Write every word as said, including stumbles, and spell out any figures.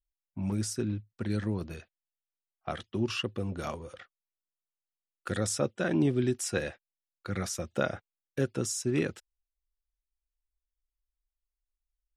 Мысль природы. Артур Шопенгауэр. Красота не в лице. Красота — это свет.